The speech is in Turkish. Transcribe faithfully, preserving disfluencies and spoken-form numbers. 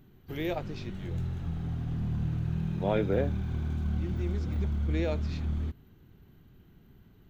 kuleye ateş ediyor. Vay be. Bildiğimiz gidip kuleye ateş ediyor.